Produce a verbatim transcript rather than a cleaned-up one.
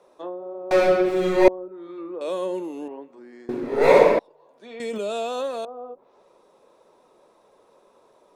والأرض واختلاف